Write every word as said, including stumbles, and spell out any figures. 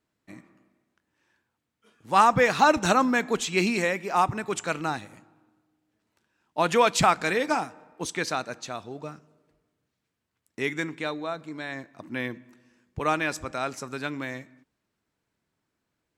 वहां पे हर धर्म में कुछ यही है कि आपने कुछ करना है और जो अच्छा करेगा उसके साथ अच्छा होगा। एक दिन क्या हुआ कि मैं अपने पुराने अस्पताल सफदरजंग में